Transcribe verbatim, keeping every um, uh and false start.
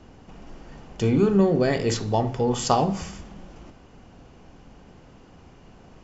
do you know where is Whampoa South